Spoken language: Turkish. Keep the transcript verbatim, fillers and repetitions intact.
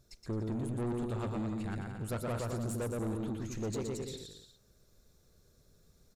Gördüğümüz boyutu daha büyükken uzaklaştığımızda boyutu küçülecektir.